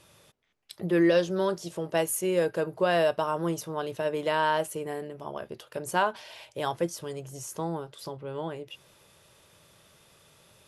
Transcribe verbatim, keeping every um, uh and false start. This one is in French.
de logements qui font passer euh, comme quoi euh, apparemment ils sont dans les favelas et nan- enfin bref des trucs comme ça et en fait ils sont inexistants euh, tout simplement et puis